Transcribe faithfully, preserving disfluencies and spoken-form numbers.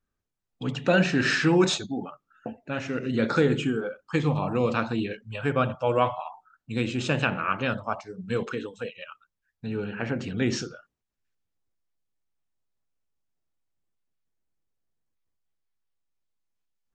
我一般是十欧起步吧，但是也可以去配送好之后，它可以免费帮你包装好，你可以去线下拿，这样的话只没有配送费这样的，那就还是挺类似的。